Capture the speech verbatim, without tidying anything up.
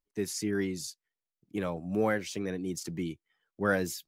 this series, you know, more interesting than it needs to be. Whereas